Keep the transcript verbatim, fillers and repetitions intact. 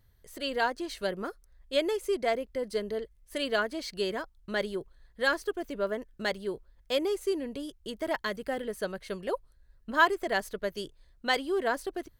Shri Rajesh Varma, NIC director general Shri Rajesh గేరా మరియు రాష్ట్రపతి భవన్ మరియు NIC నుండి ఇతర అధికారుల సమక్షంలో భారత రాష్ట్రపతి మరియు రాష్ట్రపతి